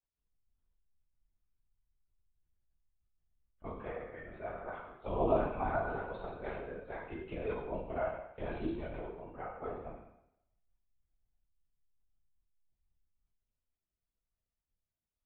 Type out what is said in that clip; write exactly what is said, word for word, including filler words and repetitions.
Ok, ok, o sea, las- todo lo demás de las cosas verdes, o sea, ¿qué, qué debo comprar? ¿Qué aliño debo comprar? Cuéntame.